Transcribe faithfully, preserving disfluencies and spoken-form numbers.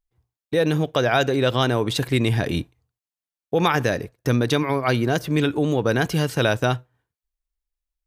لأنه قد عاد إلى غانا وبشكل نهائي. ومع ذلك تم جمع عينات من الأم وبناتها الثلاثة